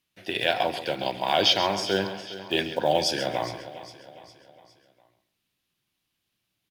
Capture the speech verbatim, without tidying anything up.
Er auf der Normalschanze den Bronze errang.